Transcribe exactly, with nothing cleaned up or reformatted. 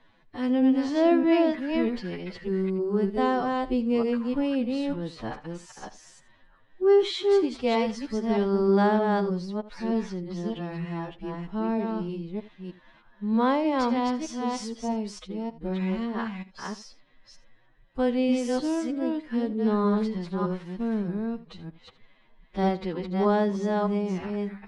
an observing critic who, without being acquainted with us, wished to guess whether love was present at our happy party, might have suspected, perhaps, but he certainly could not have affirmed that it was out there.